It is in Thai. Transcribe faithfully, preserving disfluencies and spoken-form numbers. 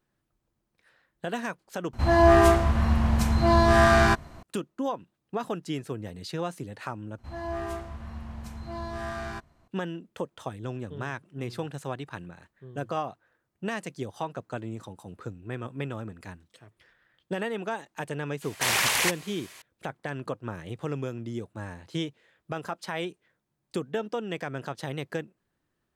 แล้วถ้าหากสรุปจุดร่วมว่าคนจีนส่วนใหญ่เนี่ยเชื่อว่าศีลธรรมแล้วมันถดถอยลงอย่างมากในช่วงทศวรรษที่ผ่านมาแล้วก็น่าจะเกี่ยวข้องกับกรณีของของผึ่งไม่ไม่น้อยเหมือนกันและนั่นเองก็อาจจะนำไปสู่การขับเคลื่อนที่ผลักดันกฎหมายพลเมืองดีออกมาที่บังคับใช้จุดเริ่มต้นในการบังคับใช้เนี่ยเกิด